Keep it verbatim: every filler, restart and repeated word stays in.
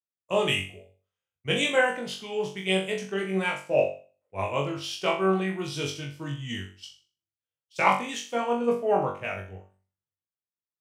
unequal. Many American schools began integrating that fall, while others stubbornly resisted for years. Southeast fell into the former category.